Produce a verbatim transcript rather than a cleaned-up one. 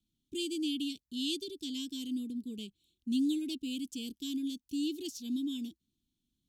പ്രീതി നേടിയ ഏതൊരു കലാകാരനോടും കൂടെ നിങ്ങളുടെ പേര് ചേർക്കാനുള്ള തീവ്ര ശ്രമമാണ്.